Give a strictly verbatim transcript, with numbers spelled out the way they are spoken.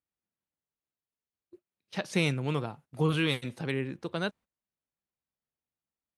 せんえんのものがごじゅうえんで食べれるとかなっ